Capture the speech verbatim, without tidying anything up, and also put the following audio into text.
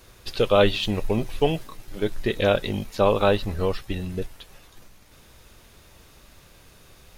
Im Österreichischen Rundfunk wirkte er in zahlreichen Hörspielen mit.